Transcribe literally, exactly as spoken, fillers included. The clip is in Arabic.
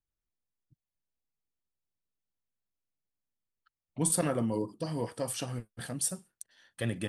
بص انا لما رحتها رحتها في شهر خمسة. كانت